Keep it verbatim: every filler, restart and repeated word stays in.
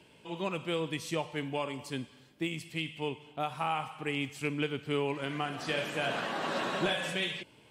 We're going to build a shop in Warrington. These people are half-breeds from Liverpool and Manchester. Let's make